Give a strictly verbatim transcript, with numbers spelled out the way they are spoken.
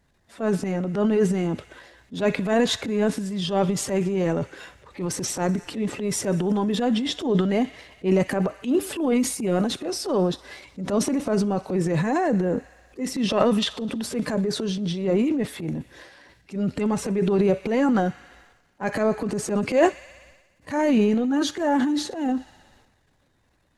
fazendo, dando exemplo, já que várias crianças e jovens seguem ela. Porque você sabe que o influenciador, o nome já diz tudo, né? Ele acaba influenciando as pessoas. Então, se ele faz uma coisa errada, esses jovens que estão tudo sem cabeça hoje em dia aí, minha filha, que não tem uma sabedoria plena, acaba acontecendo o quê? Caindo nas garras, é.